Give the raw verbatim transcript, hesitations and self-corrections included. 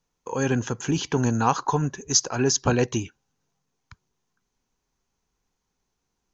euren Verpflichtungen nachkommt, ist alles paletti.